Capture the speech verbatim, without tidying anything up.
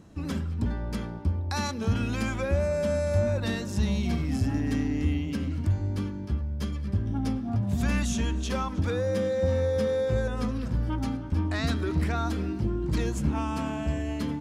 And the living is easy. Fish are jumping and the cotton is high.